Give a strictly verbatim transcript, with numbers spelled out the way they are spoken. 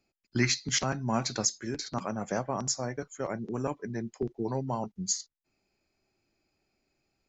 Lichtenstein malte das Bild nach einer Werbeanzeige für einen Urlaub in den Pocono Mountains.